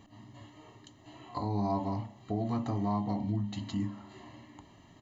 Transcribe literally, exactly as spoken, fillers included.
лава пол это лава мультики